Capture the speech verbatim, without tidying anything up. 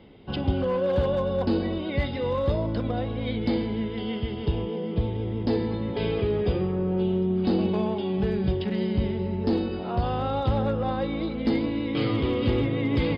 Chúng nỗi vô thầm ấy